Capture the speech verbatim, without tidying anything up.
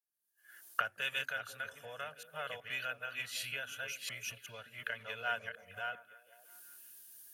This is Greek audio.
Κατέβηκαν στην χώρα και πήγαν αργησία στο σπίτι του αρχικαγκελάριου Καντάλ